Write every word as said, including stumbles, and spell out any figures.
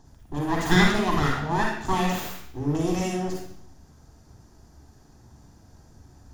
We were talking about workplace meetings